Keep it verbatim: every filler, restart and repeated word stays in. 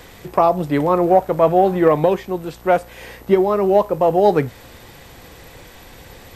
problems? Do you want to walk above all your emotional distress? Do you want to walk above all the